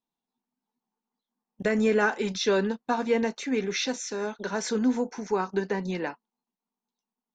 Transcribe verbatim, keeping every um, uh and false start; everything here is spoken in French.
Daniela et John parviennent à tuer le chasseur grâce aux nouveaux pouvoirs de Daniela.